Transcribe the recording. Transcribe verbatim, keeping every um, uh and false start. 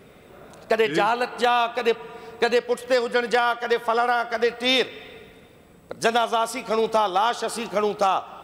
कदे जालत जा, कदे कदे पुठते हुजण जा, कदे फलाणा, कदे तीर। जनाज़ा असी खणूं था, लाश असी खणूं था।